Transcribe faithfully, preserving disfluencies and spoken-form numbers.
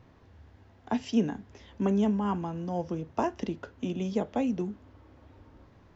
афина мне мама новый патрик или я пойду